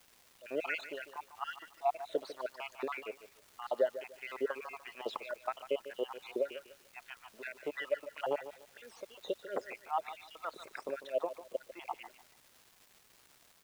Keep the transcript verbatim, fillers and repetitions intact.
सब आज आप बिजनेस सभी क्षेत्रों से आप समाचारों